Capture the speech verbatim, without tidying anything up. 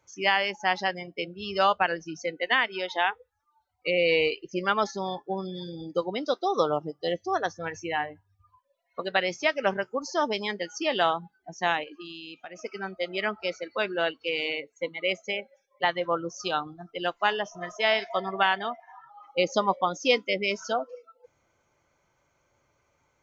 universidades hayan entendido para el bicentenario ya. Eh, y firmamos un, un documento todos los rectores, todas las universidades. Porque parecía que los recursos venían del cielo. O sea, y parece que no entendieron que es el pueblo el que se merece la devolución. Ante lo cual las universidades del conurbano eh, somos conscientes de eso.